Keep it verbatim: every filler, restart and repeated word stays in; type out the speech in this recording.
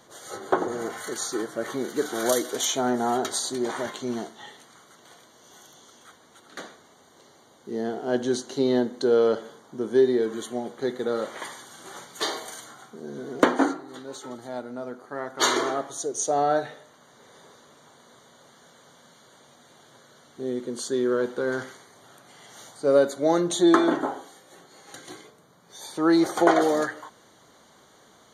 Let's see if I can't get the light to shine on it. See if I can't. Yeah, I just can't. Uh, the video just won't pick it up. Uh, and this one had another crack on the opposite side. You can see right there. So that's one, two, three, four.